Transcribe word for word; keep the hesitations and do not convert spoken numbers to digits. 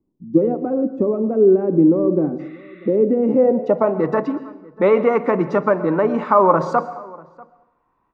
joyaɓal cowangal laabi nogas ɓeyde heen capanɗe tati ɓeyde kadi capanɗe nayi hawra sappo